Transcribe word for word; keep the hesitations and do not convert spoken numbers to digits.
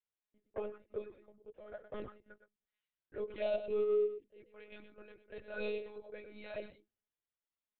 dispositivos de computadora cuántica bloqueados. Hay, por ejemplo, la empresa de OpenAI,